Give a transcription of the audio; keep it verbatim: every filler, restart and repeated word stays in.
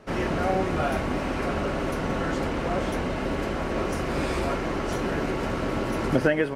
The thing is,